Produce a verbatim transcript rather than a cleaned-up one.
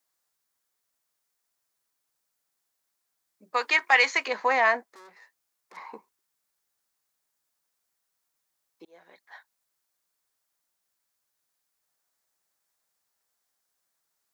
Porque parece que fue antes. Sí, es verdad.